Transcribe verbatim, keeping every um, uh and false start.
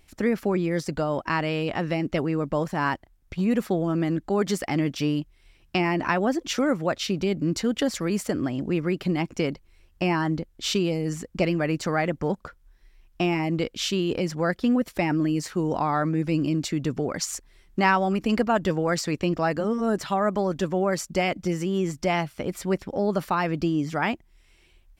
three or four years ago at a event that we were both at. Beautiful woman, gorgeous energy. And I wasn't sure of what she did until just recently. We reconnected, and she is getting ready to write a book. And she is working with families who are moving into divorce. Now, when we think about divorce, we think like, oh, it's horrible, divorce, debt, disease, death. It's with all the five D's, right?